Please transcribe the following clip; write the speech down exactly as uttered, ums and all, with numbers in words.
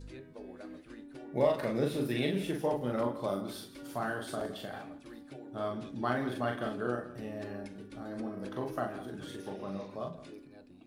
Welcome. This is the Industry four point oh Club's Fireside Chat. Um, my name is Mike Unger, and I am one of the co-founders of Industry four point oh Club.